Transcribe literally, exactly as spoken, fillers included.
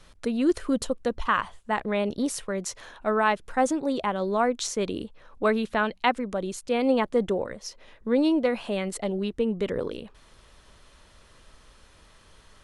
The youth who took the path that ran eastwards arrived presently at a large city, where he found everybody standing at the doors, wringing their hands and weeping bitterly.